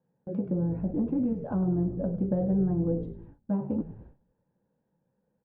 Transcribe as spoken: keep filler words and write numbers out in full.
in particular has introduced elements of Tibetan language, rapping